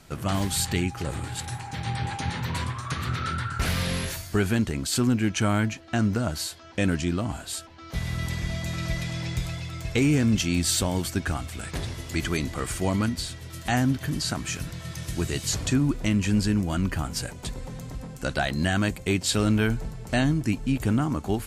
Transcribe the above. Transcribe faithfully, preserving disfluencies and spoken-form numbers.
The valves stay closed, preventing cylinder charge and thus energy loss. A M G solves the conflict between performance and consumption with its two engines in one concept, the dynamic eight-cylinder and the economical